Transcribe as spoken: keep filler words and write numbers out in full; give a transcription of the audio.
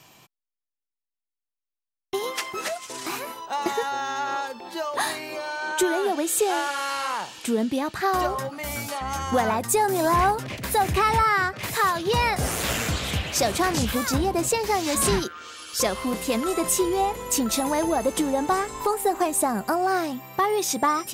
啊！救命啊！主人有危险！啊、主人不要怕哦！救命啊！我来救你喽！走开啦！讨厌！首创女仆职业的线上游戏，守护甜蜜的契约，请成为我的主人吧！风色幻想 Online 八月十八。